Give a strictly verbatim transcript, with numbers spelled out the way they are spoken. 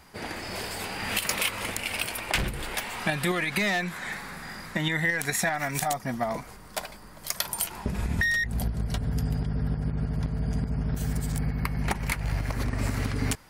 And do it again, and you'll hear the sound I'm talking about.